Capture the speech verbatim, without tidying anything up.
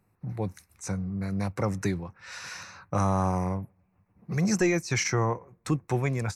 бо це неправдиво. Мені здається, що тут повинні